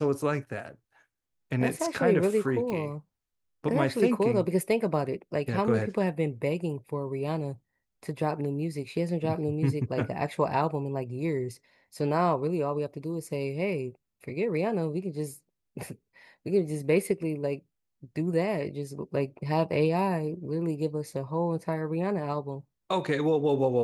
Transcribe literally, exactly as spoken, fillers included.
So it's like that. And That's it's kind of really freaky. Cool. But That's my actually thinking, cool though, because think about it. Like, yeah, how many people have been begging for Rihanna to drop new music? She hasn't dropped new music, like an actual album, in like years. So now, really, all we have to do is say, "Hey, forget Rihanna. We can just, we can just basically like do that. Just like have A I really give us a whole entire Rihanna album." Okay, whoa, whoa, whoa, whoa.